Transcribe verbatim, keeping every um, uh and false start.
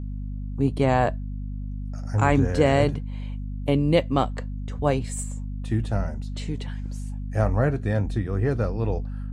We get I'm, I'm dead. dead and Nipmuc twice. Two times. Two times. Yeah, and right at the end, too, you'll hear that little